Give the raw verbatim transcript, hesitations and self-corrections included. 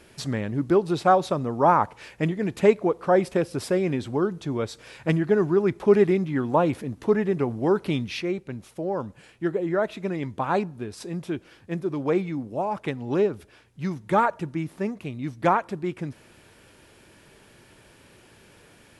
man who builds his house on the rock, and you're going to take what Christ has to say in his word to us, and you're going to really put it into your life and put it into working shape and form. You're, you're actually going to imbibe this into, into the way you walk and live. You've got to be thinking. You've got to be con-